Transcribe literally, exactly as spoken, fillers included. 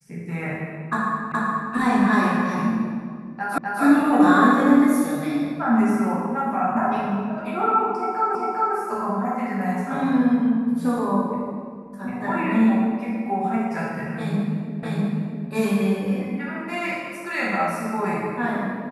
してて、あ、あ、はいはいはい。そっちなんか、の方が安全ですよね。そうなんですよ。なんか、何、なんかいろいろこう添加物、添加物とかも入ってるじゃないですうか。ん、そう。買っね、オイルたらね。も結構入っちゃってるんで、ええ、ええ、ええ、ええ、自分で作ればすごいはい。